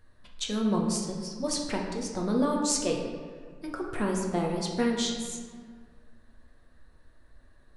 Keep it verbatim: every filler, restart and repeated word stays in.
Duel Monsters was practiced on a large scale and comprised various branches.